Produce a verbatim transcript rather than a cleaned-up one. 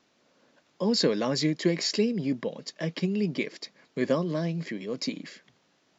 also allows you to exclaim you bought a kingly gift without lying through your teeth.